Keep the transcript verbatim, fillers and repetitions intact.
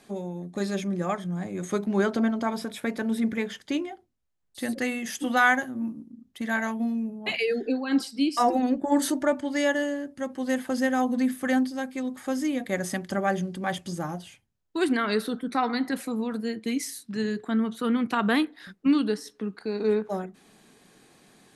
ou coisas melhores, não é? Eu foi como eu, também não estava satisfeita nos empregos que tinha. Tentei estudar, hum, tirar algum, É, eu, eu antes disto, algum curso para poder, eh, para poder fazer algo diferente daquilo que fazia, que era sempre trabalhos muito mais pesados. pois não, eu sou totalmente a favor de- disso, de quando uma pessoa não está bem, muda-se, porque eh, Claro.